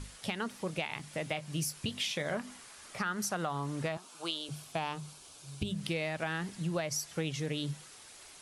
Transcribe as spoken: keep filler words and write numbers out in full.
cannot forget that this picture comes along with uh, bigger uh, U S Treasury